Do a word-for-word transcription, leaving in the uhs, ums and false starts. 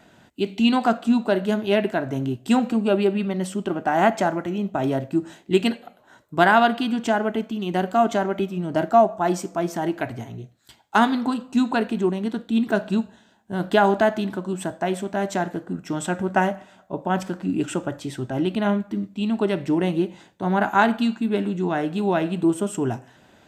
ये तीनों का क्यूब करके हम ऐड कर देंगे। क्यों? क्योंकि अभी अभी मैंने सूत्र बताया चार बटे तीन पाई आर क्यूब, लेकिन बराबर के जो चार बटे तीन इधर का और चार बटे तीन उधर का और पाई से पाई सारे कट जाएंगे। अब हम इनको क्यूब करके जोड़ेंगे तो तीन का क्यूब क्या होता है, तीन का क्यूब सत्ताईस होता है, चार का क्यूब चौंसठ होता है और पाँच का क्यूब एक सौ पच्चीस होता है। लेकिन हम तीनों को जब जोड़ेंगे तो हमारा आर क्यूब की वैल्यू जो आएगी वो आएगी दो सौ सोलह।